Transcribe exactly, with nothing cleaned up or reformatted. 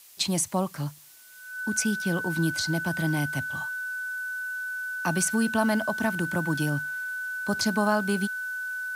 Čně spolkl, ucítil uvnitř nepatrné teplo. Aby svůj plamen opravdu probudil, potřeboval by